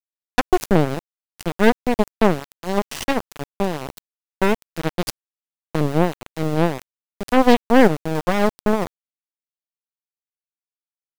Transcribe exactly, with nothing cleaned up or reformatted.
until they grew in the wild world.